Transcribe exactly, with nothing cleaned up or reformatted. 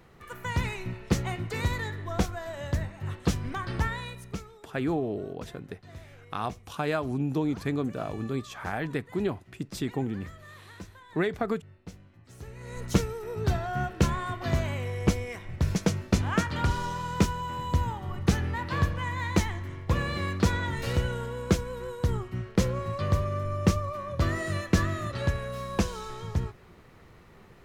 아파요 하셨는데 아파야 운동이 된 겁니다. 운동이 잘 됐군요. 피치 공주님. 레이 파커